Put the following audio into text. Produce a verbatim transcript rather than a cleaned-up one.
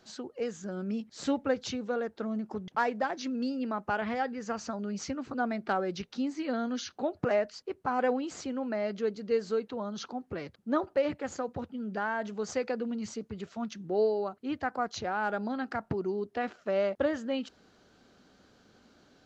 nosso exame supletivo eletrônico. A idade mínima para a realização do ensino fundamental é de quinze anos completos e para o ensino médio é de dezoito anos completo. Não perca essa oportunidade, você que é do município de Fonte Boa, Itacoatiara, Manacapuru, Tefé, Presidente